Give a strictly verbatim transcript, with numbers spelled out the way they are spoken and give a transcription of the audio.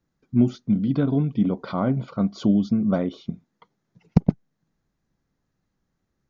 mussten wiederum die lokalen Franzosen weichen.